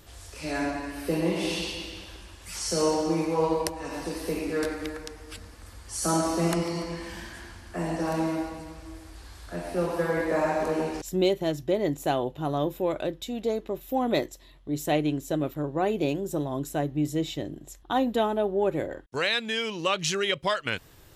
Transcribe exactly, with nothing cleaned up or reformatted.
can't finish, so we will have to figure something, and I, I feel very badly. Smith has been in Sao Paulo for a two-day performance, reciting some of her writings alongside musicians. I'm Donna Warder. Brand new luxury apartment.